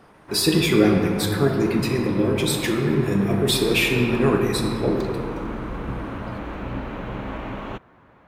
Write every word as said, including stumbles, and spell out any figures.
The city surroundings currently contain the largest German and Upper Silesian minorities in Poland.